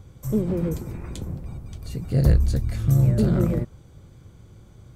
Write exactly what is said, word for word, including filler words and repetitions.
to get it to calm down.